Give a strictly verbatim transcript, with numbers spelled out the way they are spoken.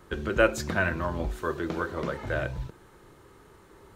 But that's kind of normal for a big workout like that.